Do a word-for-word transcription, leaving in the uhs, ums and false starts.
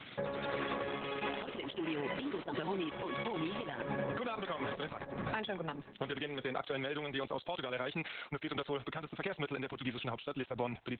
Aus dem Studio Bingo Santaroni und Boni Hiller. Guten Abend, willkommen. Einen schönen guten Abend. Und wir beginnen mit den aktuellen Meldungen, die uns aus Portugal erreichen. Und es geht um das wohl bekannteste Verkehrsmittel in der portugiesischen Hauptstadt Lissabon.